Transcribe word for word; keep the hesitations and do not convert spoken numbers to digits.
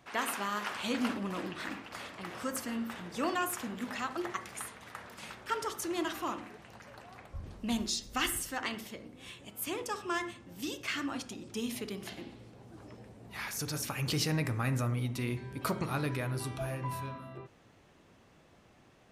Das war Helden ohne Umhang, ein Kurzfilm von Jonas, von Luca und Alex. Kommt doch zu mir nach vorn. Mensch, was für ein Film. Erzählt doch mal, wie kam euch die Idee für den Film? Ja, so das war eigentlich eine gemeinsame Idee. Wir gucken alle gerne Superheldenfilme.